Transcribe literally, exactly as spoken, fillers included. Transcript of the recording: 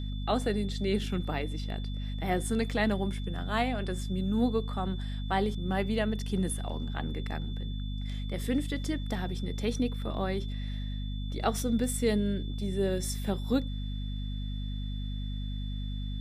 außer den Schnee schon bei sich hat. Daher ist so eine kleine Rumspinnerei und das ist mir nur gekommen, weil ich mal wieder mit Kindesaugen rangegangen bin. Der fünfte Tipp, da habe ich eine Technik für euch, die auch so ein bisschen dieses verrückte